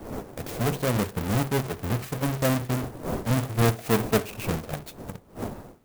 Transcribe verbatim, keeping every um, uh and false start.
Het voorstel legt de nadruk op luchtverontreiniging en gevolgen voor de volksgezondheid.